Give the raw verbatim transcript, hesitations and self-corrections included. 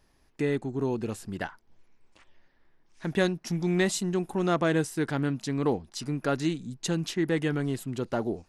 개국으로 늘었습니다. 한편 중국 내 신종 코로나 바이러스 감염증으로 지금까지 이천칠백여 명이 숨졌다고